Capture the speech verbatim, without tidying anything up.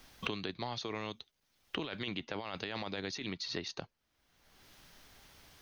tundeid maha surunud, tuleb mingite vanade jamadega silmitsi seista.